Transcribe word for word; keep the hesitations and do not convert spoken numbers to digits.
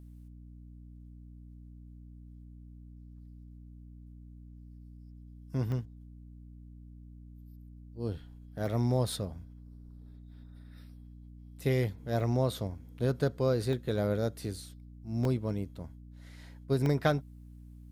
Ujú. Uy, hermoso. Sí, hermoso. Yo te puedo decir que la verdad sí es muy bonito. Pues me encanta.